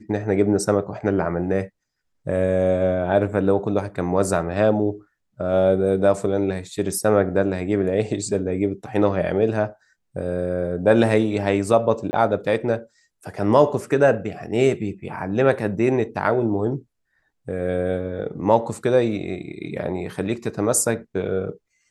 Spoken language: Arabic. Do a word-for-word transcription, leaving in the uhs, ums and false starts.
ان احنا جبنا سمك واحنا اللي عملناه. آه عارف اللي هو كل واحد كان موزع مهامه. آه ده, ده فلان اللي هيشتري السمك، ده اللي هيجيب العيش، ده اللي هيجيب الطحينة وهيعملها. آه ده اللي هي هيظبط القعدة بتاعتنا. فكان موقف كده بي- يعني ايه بي- بيعلمك قد ايه ان التعاون مهم. آه موقف كده ي- يعني يخليك تتمسك